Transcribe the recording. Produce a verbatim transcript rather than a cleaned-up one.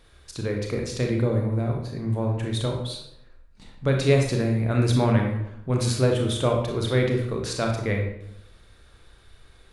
today to get steady going without involuntary stops. But yesterday and this morning, once the sledge was stopped, it was very difficult to start again.